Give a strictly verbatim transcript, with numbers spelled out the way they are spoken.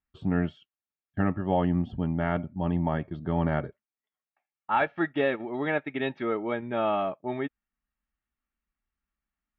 Listeners, turn up your volumes when Mad Money Mike is going at it. I forget. We're gonna have to get into it when uh when we